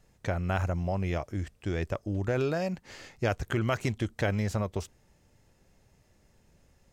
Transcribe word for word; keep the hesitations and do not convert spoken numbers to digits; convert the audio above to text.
nähdä monia yhtyeitä uudelleen. Ja että kyllä mäkin tykkään niin sanotusti